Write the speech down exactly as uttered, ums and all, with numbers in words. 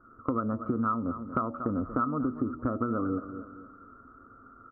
Ova nacionalnost saopštena je samo da su ih pregledali